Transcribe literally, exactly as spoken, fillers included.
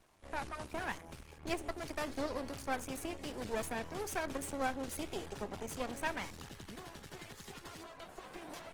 Pengecoran. Ia sempat mencetak gol untuk Swansea City U dua puluh satu saat bersua Hull City di kompetisi yang sama.